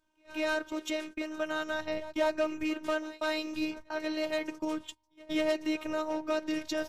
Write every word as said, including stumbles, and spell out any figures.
KKR को champion बनाना है, क्या गंभीर बन पाएंगी अगले हेड कोच, यह देखना होगा दिलचस्प।